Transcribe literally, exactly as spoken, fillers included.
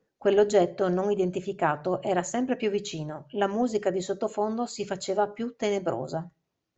Quell'oggetto non identificato era sempre più vicino, la musica di sottofondo si faceva più tenebrosa.